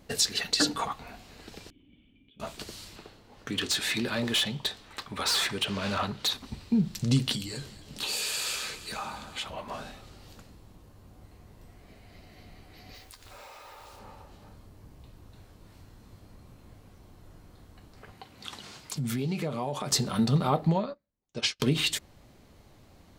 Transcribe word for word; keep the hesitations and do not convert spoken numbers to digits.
Letztlich an diesem Korken. So. Wieder zu viel eingeschenkt. Was führte meine Hand? Die Gier. Ja, schauen wir mal. Weniger Rauch als in anderen Ardmore. Das spricht